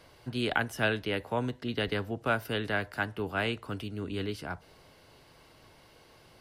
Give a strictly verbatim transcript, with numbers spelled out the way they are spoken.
Die Anzahl der Chormitglieder der Wupperfelder Kantorei kontinuierlich ab.